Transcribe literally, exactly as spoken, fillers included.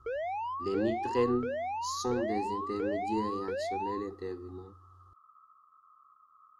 Les nitrènes sont des intermédiaires réactionnels intervenants.